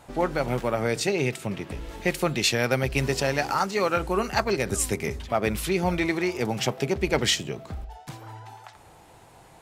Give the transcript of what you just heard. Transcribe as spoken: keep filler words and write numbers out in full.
Port ব্যবহার করা হয়েছে এই হেডফোনটিতে। হেডফোনটি সেরা দামে কিনতে চাইলে আজই অর্ডার করুন অ্যাপল গ্যাজেটস থেকে। পাবেন ফ্রি হোম ডেলিভারি এবং সব থেকে পিক আপের সুযোগ।